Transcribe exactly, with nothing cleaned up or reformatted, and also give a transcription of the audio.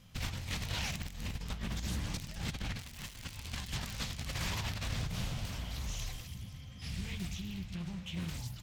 Red team double kill.